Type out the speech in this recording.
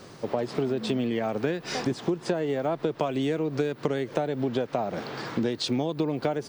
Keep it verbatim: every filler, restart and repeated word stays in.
paisprezece miliarde. Discuția era pe palierul de proiectare bugetară. Deci modul în care